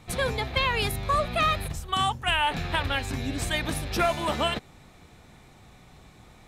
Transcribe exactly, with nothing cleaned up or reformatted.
Two nefarious polecats? Small fry, how nice of you to save us the trouble of hunting.